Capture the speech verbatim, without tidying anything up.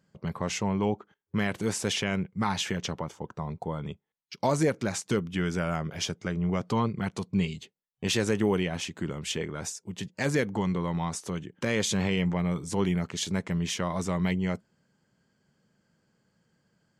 meg hasonlók, mert összesen másfél csapat fog tankolni. És azért lesz több győzelem esetleg nyugaton, mert ott négy. És ez egy óriási különbség lesz. Úgyhogy ezért gondolom azt, hogy teljesen helyén van a Zolinak, és nekem is az a megnyilat